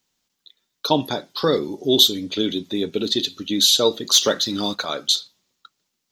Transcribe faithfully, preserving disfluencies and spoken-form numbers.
Compact Pro also included the ability to produce self-extracting archives.